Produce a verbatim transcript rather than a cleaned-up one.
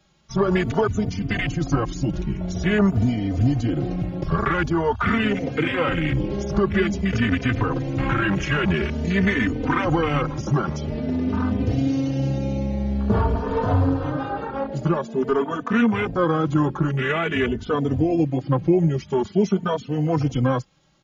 С вами двадцать четыре часа в сутки, семь дней в неделю. Радио Крым Реалии, сто пять и девять эф эм. Крымчане имеют право знать. Здравствуй, дорогой Крым, это радио Крым Реалии, Александр Голубов. Напомню, что слушать нас вы можете на